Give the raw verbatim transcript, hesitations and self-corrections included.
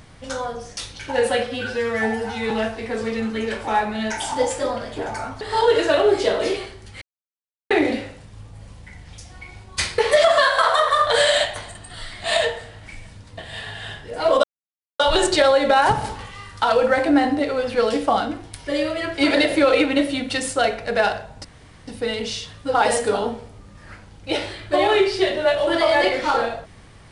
There's like heaps of residue left because we didn't leave it five minutes. They're still in the camera. Oh, is that all the jelly? Dude. Well, that was jelly bath. I would recommend it. It was really fun. But you want me to put even it? if you're even if you've just like about to finish the high school. Yeah. Holy shit! Did I all put it in the cup?